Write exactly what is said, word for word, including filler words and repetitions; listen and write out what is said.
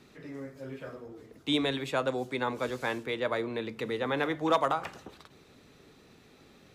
Team Elvish Yadav OP नाम का जो फैन पेज है भाई, उनने लिख के भेजा, मैंने अभी पूरा पढ़ा।